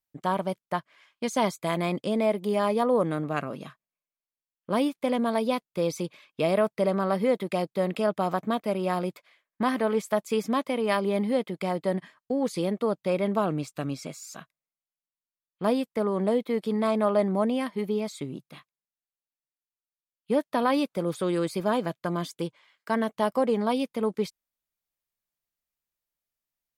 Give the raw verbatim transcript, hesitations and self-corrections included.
tarvetta ja säästää näin energiaa ja luonnonvaroja. Lajittelemalla jätteesi ja erottelemalla hyötykäyttöön kelpaavat materiaalit mahdollistat siis materiaalien hyötykäytön uusien tuotteiden valmistamisessa. Lajitteluun löytyykin näin ollen monia hyviä syitä. Jotta lajittelu sujuisi vaivattomasti, kannattaa kodin lajittelupiste